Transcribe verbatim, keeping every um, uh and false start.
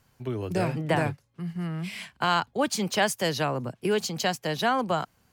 Было, да? Да. да. Угу. А, очень частая жалоба. И очень частая жалоба